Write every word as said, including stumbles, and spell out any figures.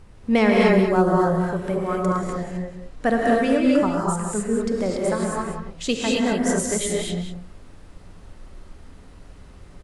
Mary knew well enough what they wanted of her, but of the real cause at the root of their desire, she had no suspicion.